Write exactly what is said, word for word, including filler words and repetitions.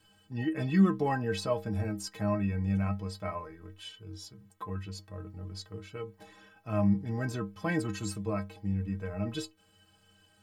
You, and you were born yourself in Hants County in the Annapolis Valley, which is a gorgeous part of Nova Scotia, um, in Windsor Plains, which was the Black community there. And I'm just